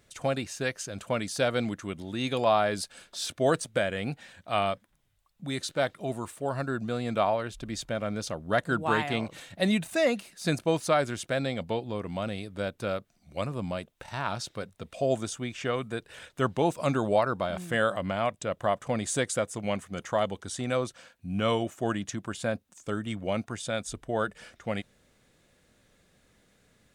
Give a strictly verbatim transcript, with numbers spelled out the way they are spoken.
twenty-six and twenty-seven, which would legalize sports betting. Uh, we expect over four hundred million dollars to be spent on this, a record-breaking. Wild. And you'd think, since both sides are spending a boatload of money, that uh, one of them might pass. But the poll this week showed that they're both underwater by a mm. fair amount. Uh, Prop twenty-six, that's the one from the tribal casinos. No, forty-two percent, thirty-one percent support. twenty